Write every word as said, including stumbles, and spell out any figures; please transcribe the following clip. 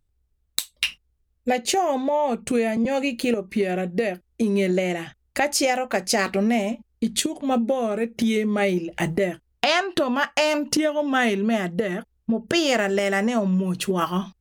Laco mo otweyo anyogi kilo pyera adek inge lela ka cito ka catone icuk ma bore tye mail adek ento ma en tyeko mail me adek mupira lelane omuc woko.